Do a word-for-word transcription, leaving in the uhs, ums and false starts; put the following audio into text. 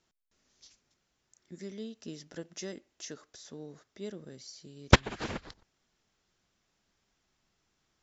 великий из бродячих псов первая серия